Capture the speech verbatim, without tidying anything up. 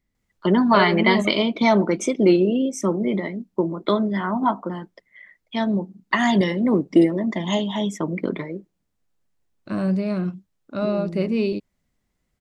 Ở nước Ờ ngoài người đúng ta rồi. sẽ theo một cái triết lý sống gì đấy của một tôn giáo, hoặc là theo một ai đấy nổi tiếng, em thấy hay hay sống kiểu đấy. À thế à. Ừ. Ờ, thế thì